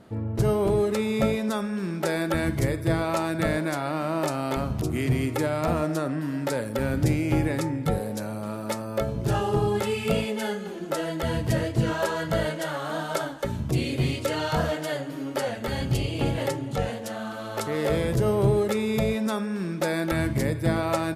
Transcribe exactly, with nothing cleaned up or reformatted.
Gauri Nandana Gajanana ഗിരിജാനന്ദന Niranjana Gauri Nandana Gajanana ഗിരിജാനന്ദന Niranjana ഹേ Gauri Nandana Gajanana